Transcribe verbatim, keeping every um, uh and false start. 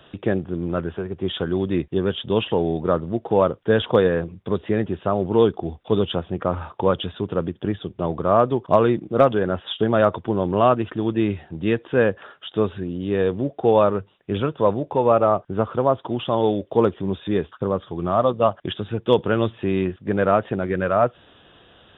Vikend na desetke tisuća ljudi je već došlo u grad Vukovar. Teško je procijeniti samu brojku hodočasnika koja će sutra biti prisutna u gradu, ali raduje nas što ima jako puno mladih ljudi, djece, što je Vukovar i žrtva Vukovara za Hrvatsku ušla u kolektivnu svijest hrvatskog naroda i što se to prenosi s generacije na generaciju.